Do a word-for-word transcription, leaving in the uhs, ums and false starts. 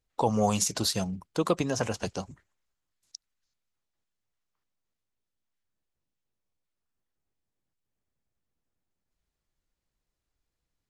como institución. ¿Tú qué opinas al respecto?